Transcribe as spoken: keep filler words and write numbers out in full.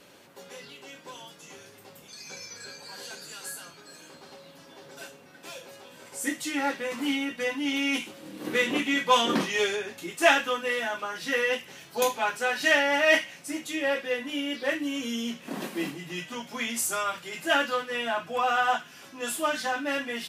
Béni du bon Dieu, on va chanter ensemble. Si tu es béni, béni, béni du bon Dieu qui t'a donné à manger, faut partager. Si tu es béni, béni, béni du Tout-Puissant qui t'a donné à boire, ne sois jamais méchant.